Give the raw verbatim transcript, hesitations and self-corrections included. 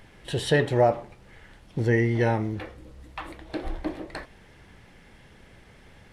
to centre up the um,